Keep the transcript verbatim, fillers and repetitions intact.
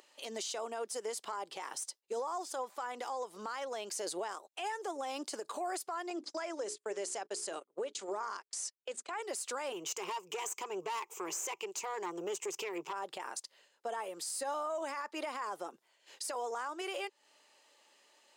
in the show notes of this podcast. You'll also find all of my links as well, and the link to the corresponding playlist for this episode, which rocks. It's kind of strange to have guests coming back for a second turn on the Mistress Carrie podcast, but I am so happy to have them. So allow me to... In-